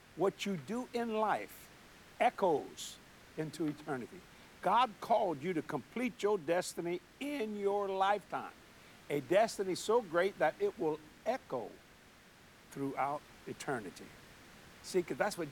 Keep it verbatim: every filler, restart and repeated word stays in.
What you do in life echoes into eternity. God called you to complete your destiny in your lifetime, a destiny so great that it will echo throughout eternity. See, because that's what